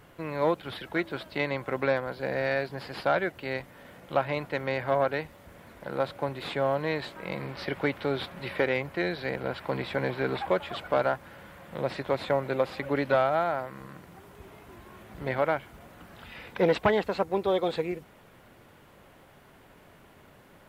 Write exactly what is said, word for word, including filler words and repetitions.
En otros circuitos tienen problemas. Es necesario que la gente mejore las condiciones en circuitos diferentes, en las condiciones de los coches, para la situación de la seguridad mejorar. En España estás a punto de conseguir